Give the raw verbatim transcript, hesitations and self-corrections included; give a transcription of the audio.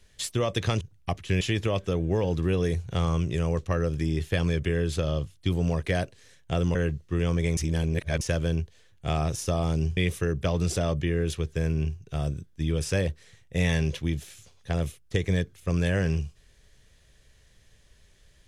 throughout the country, opportunity throughout the world, really. Um, you know, we're part of the family of beers of Duvel Morquette, uh, the Morquette Brewery Ommegang C nine seven, uh, son for Belgian-style beers within uh, the U S A. And we've kind of taken it from there and